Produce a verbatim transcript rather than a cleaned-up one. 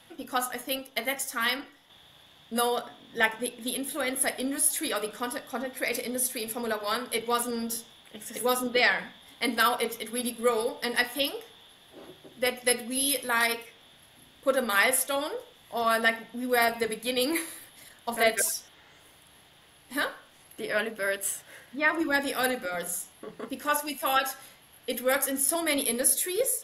because I think at that time, no, like the, the influencer industry or the content content creator industry in Formula One, it wasn't it wasn't there, and now it it really grew. And I think that that we like put a milestone, or like we were at the beginning of that. Huh? The early birds. Yeah, we were the early birds because we thought it works in so many industries,